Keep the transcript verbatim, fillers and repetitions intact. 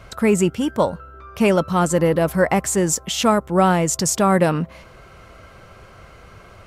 Crazy people, Kayla posited of her ex's sharp rise to stardom.